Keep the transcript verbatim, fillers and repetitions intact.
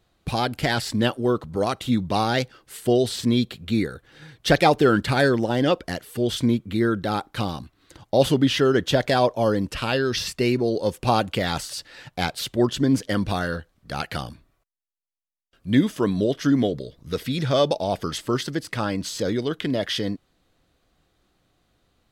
Podcast network brought to you by Full Sneak Gear. Check out their entire lineup at full sneak gear dot com. Also be sure to check out our entire stable of podcasts at sportsmans empire dot com. New from Moultrie Mobile, the Feed Hub offers first-of-its-kind cellular connection